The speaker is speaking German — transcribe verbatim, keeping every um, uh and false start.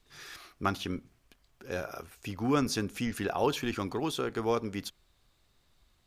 Manche äh, Figuren sind viel, viel ausführlicher und größer geworden, wie